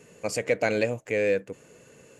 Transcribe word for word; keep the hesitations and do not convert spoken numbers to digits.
No sé qué tan lejos quede de tu...